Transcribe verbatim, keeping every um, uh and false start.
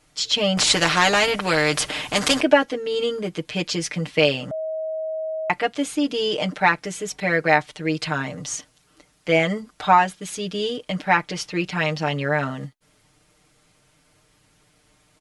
Change to the highlighted words and think about the meaning that the pitch is conveying. Back up the C D and practice this paragraph three times. Then pause the C D and practice three times on your own.